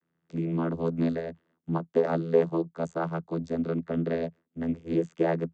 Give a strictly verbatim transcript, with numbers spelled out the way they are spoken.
Clean ಮಾಡಿ ಹೋದ್ಮೇಲೆ ಮತ್ತೆ ಅಲ್ಲೇ ಹೋಗಿ ಕಸ ಹಾಕೋ ಜನರನ್ನ ಕಂಡ್ರೆ ನಂಗೆ ಹೇಸಿಗೆ ಆಗುತ್ತೆ.